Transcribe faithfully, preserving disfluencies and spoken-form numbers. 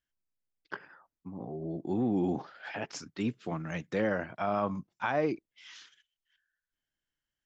Ooh, ooh, that's a deep one right there. Um, I